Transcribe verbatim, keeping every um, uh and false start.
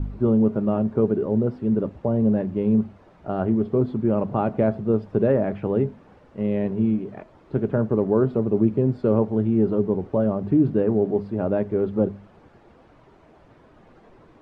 dealing with a non-COVID illness. He ended up playing in that game. Uh, he was supposed to be on a podcast with us today, actually, and he took a turn for the worse over the weekend, so hopefully he is able to play on Tuesday. We'll, we'll see how that goes. But